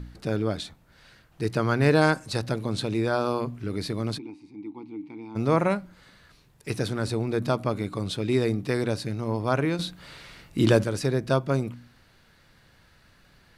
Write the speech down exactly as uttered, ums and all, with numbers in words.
Está del Valle. De esta manera ya están consolidados lo que se conoce las sesenta y cuatro hectáreas de Andorra. Esta es una segunda etapa que consolida e integra esos nuevos barrios. Y la tercera etapa